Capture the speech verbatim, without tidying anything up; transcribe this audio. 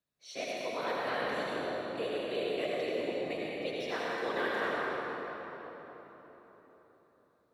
शरद कुमार गांधी एक पेंटर के रूप में विख्यात होना था।